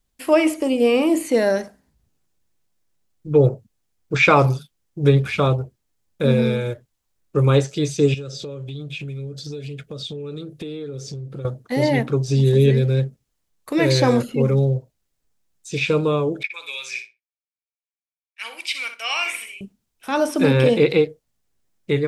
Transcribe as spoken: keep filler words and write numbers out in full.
Foi experiência? Bom, puxado, bem puxado. Uhum. É, por mais que seja só vinte minutos, a gente passou um ano inteiro assim para conseguir É, pra produzir ele, fazer. né? Como é que chama o É, filme? foram, se chama Última Dose. A última dose? Fala É, sobre o quê? é, é- ele